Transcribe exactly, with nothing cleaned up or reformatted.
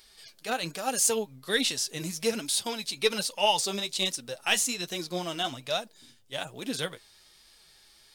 God, and God is so gracious, and he's given them so many, given us all so many chances. But I see the things going on now. I'm like, God, yeah, we deserve it.